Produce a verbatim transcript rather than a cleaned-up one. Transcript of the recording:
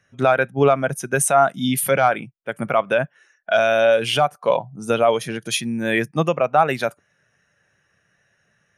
dla Red Bulla, Mercedesa i Ferrari tak naprawdę. E, rzadko zdarzało się, że ktoś inny jest, no dobra, dalej rzadko